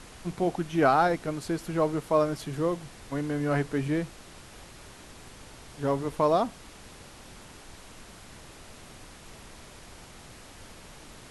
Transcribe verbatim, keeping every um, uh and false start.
um pouco de Aika, não sei se tu já ouviu falar nesse jogo, um MMORPG. Já ouviu falar?